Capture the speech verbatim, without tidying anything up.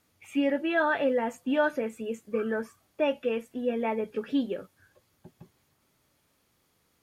Sirvió en las diócesis de Los Teques y en la de Trujillo.